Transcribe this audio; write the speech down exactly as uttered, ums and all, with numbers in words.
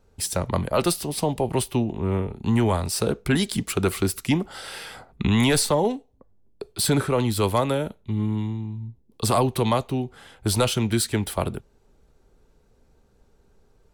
miejsca mamy. Ale to są po prostu niuanse. Pliki przede wszystkim nie są synchronizowane z automatu z naszym dyskiem twardym.